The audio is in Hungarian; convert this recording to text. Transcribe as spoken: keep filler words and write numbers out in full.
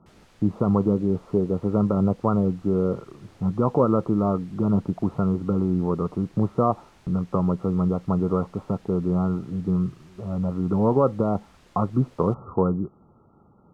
hiszem, hogy egészséges. Az embernek van egy gyakorlatilag genetikusan is belőívódott ritmusa, nem tudom, hogy hogy mondják magyarul ezt a circadian rhythm nevű dolgot, de az biztos, hogy